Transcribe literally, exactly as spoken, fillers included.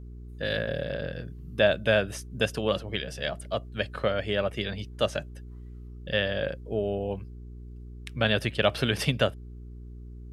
eh, det, det, det stora som skiljer sig, att, att Växjö hela tiden hittar sätt. Eh, och, men jag tycker absolut inte att